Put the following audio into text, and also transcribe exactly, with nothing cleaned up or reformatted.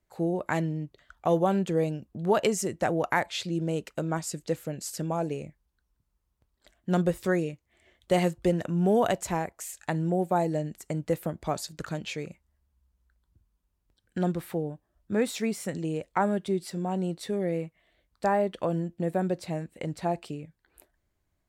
cool, and are wondering, what is it that will actually make a massive difference to Mali? Number three, there have been more attacks and more violence in different parts of the country. Number four, most recently, Amadou Toumani Touré died on November tenth in Turkey.